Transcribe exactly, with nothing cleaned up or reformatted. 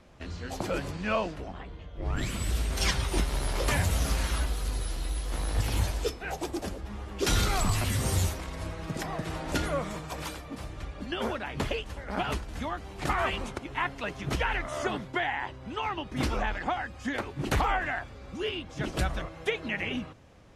Answers to no one. Know what I hate about your kind? You act like you got it so bad. Normal people have it hard too. Harder. We just have the dignity